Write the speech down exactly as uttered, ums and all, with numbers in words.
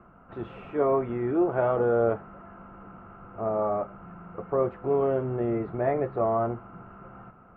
To show you how to uh, approach gluing these magnets on